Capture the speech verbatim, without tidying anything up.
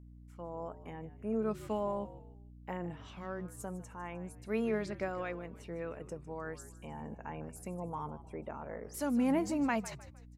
full and beautiful and hard sometimes. Three years ago, I went through a divorce and I'm a single mom of three daughters. So managing my time